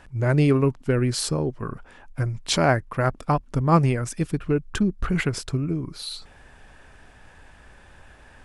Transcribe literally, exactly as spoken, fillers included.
Nanny looked very sober, and Jack grabbed up the money as if it were too precious to lose.